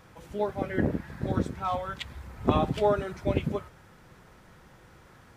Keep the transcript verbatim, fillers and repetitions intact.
four hundred horsepower, uh, four hundred twenty foot